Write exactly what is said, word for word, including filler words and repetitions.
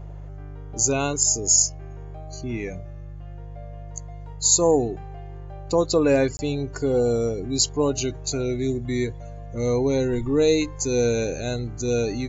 the answers here. So totally I think uh, this project uh, will be uh, very great, uh, and uh, if